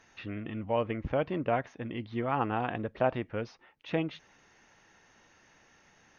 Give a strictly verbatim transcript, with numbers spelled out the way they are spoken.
involving thirteen ducks, an iguana, and a platypus changed